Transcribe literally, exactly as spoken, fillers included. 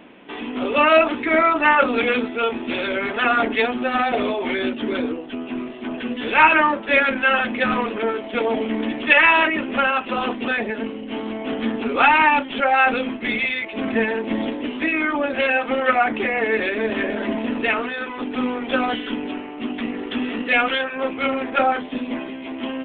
I love a girl that lives up there, and I guess I always will. But I don't dare knock on her door. Daddy's my boss man, so I try to be content, here whenever I can. Down in the boondocks, down in the boondocks.